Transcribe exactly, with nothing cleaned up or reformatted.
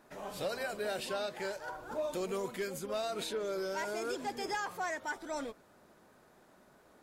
Sonia, nu-i așa că tu nu cânti marșul? Hai să zic că te dă afară, patronul.